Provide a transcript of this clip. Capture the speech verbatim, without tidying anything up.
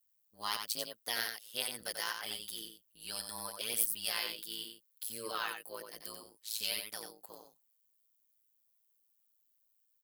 ꯋꯥꯆꯦꯞꯇ ꯍꯦꯟꯕꯗ ꯑꯩꯒꯤ ꯌꯣꯅꯣ ꯑꯦꯁ ꯕꯤ ꯑꯥꯏꯒꯤ ꯀ꯭ꯌꯨ ꯑꯥꯔ ꯀꯣꯗ ꯑꯗꯨ ꯁꯦꯌꯔ ꯇꯧꯈꯣ꯫